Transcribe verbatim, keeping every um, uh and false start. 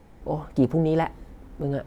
โอ้กี่พรุ่งนี้แหละมึงอะ